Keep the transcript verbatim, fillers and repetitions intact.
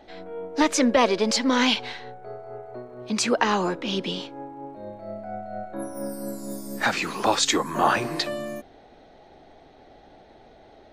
Let's embed it into my... into our baby. Have you lost your mind?